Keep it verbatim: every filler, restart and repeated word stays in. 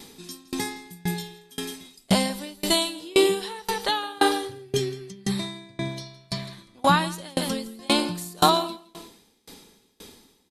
Everything you have done, why is everything so